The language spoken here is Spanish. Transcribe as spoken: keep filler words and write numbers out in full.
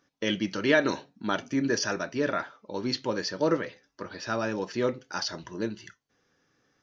El vitoriano Martín de Salvatierra, obispo de Segorbe, profesaba devoción a San Prudencio.